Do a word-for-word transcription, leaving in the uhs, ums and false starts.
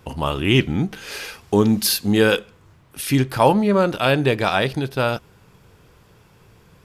auch mal reden. Und mir fiel kaum jemand ein, der geeigneter